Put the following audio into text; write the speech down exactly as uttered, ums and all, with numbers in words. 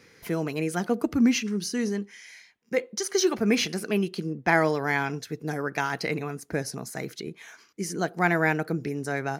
filming. And he's like, I've got permission from Susan. But just because you've got permission doesn't mean you can barrel around with no regard to anyone's personal safety. He's like running around knocking bins over.